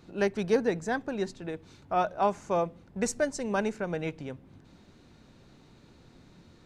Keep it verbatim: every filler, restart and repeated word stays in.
like we gave the example yesterday uh, of uh, dispensing money from an A T M.